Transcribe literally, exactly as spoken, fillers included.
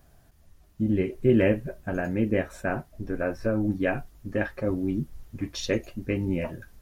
Il est élève à la médersa de la zaouïa d'Erkaoui du cheikh Benhiel.